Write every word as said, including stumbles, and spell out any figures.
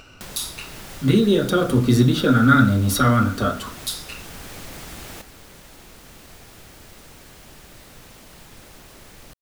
mbili ya tatu ukizidisha na nane ni sawa na tatu.